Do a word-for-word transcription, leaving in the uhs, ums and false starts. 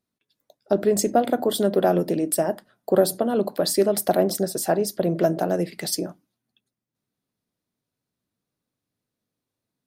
El principal recurs natural utilitzat correspon a l'ocupació dels terrenys necessaris per implantar l'edificació.